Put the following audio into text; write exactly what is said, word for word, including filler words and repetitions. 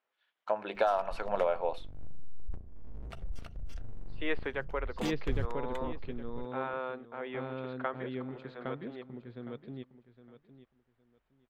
complicado, no sé cómo lo ves vos. Sí, estoy de acuerdo, como sí, estoy que de acuerdo, no, como que no han habido muchos cambios, habido muchos cambios, como que se han mantenido.